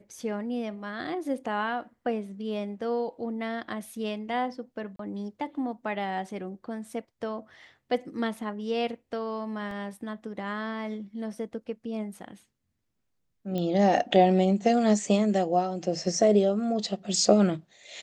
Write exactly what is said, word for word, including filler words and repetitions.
recepción y demás, estaba pues viendo una hacienda súper bonita como para hacer un concepto pues más abierto, más natural. No sé tú qué piensas. Mira, realmente una hacienda, wow, entonces serían muchas personas.